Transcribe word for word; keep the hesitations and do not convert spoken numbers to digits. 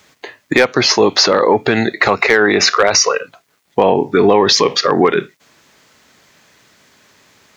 The upper slopes are open calcareous grassland, while the lower slopes are wooded.